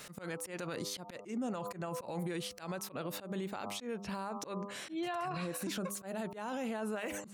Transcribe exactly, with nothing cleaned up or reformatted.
am Anfang erzählt, aber ich habe ja immer noch genau vor Augen, wie ihr euch damals von eurer Family verabschiedet habt und ja. Das kann ja jetzt nicht schon zweieinhalb Jahre her sein.